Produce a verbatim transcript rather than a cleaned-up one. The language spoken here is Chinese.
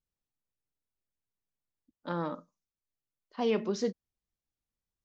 嗯，它也不是，